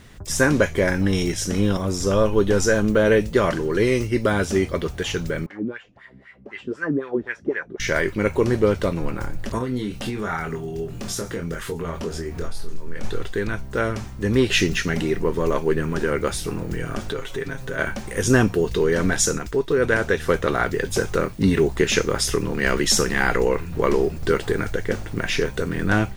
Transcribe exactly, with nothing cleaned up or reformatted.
Szembe kell nézni azzal, hogy az ember egy gyarló lény, hibázik, adott esetben bűnös, és az nem jó, hogy ezt kiretusáljuk, mert akkor miből tanulnánk? Annyi kiváló szakember foglalkozik gasztronómia történettel, de még sincs megírva valahogy a magyar gasztronómia története. Ez nem pótolja, messze nem pótolja, de hát egyfajta lábjegyzet a írók és a gasztronómia viszonyáról való történeteket meséltem én el.